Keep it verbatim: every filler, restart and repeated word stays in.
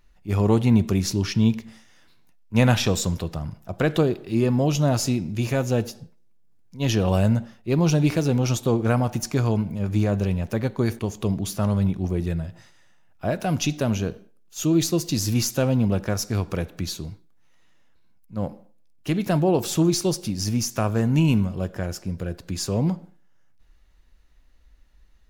jeho rodinný príslušník. Nenašiel som to tam. A preto je možné asi vychádzať, nie že len, je možné vychádzať možno z toho gramatického vyjadrenia, tak ako je to v tom ustanovení uvedené. A ja tam čítam, že v súvislosti s vystavením lekárskeho predpisu. No, keby tam bolo v súvislosti s vystaveným lekárskym predpisom,